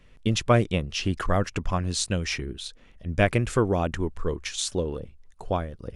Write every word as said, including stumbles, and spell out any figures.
Inch by inch he crouched upon his snowshoes and beckoned for Rod to approach slowly, quietly.